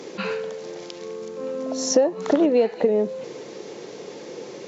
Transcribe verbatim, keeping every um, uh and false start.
с креветками.